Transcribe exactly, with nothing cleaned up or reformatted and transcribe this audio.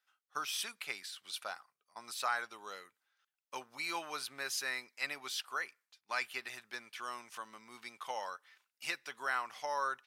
her suitcase was found on the side of the road. A wheel was missing, and it was scraped, like it had been thrown from a moving car, hit the ground hard,